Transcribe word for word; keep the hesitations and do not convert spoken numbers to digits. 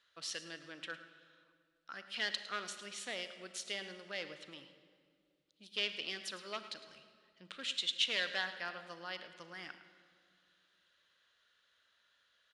said Midwinter. "I can't honestly say it would stand in the way with me." He gave the answer reluctantly and pushed his chair back out of the light of the lamp.